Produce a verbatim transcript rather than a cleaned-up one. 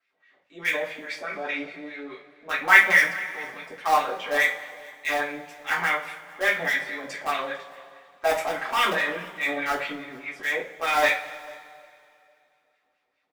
even if you're somebody who, like my parents both went to college, right? And I have grandparents who went to college. That's uncommon in our communities, right? But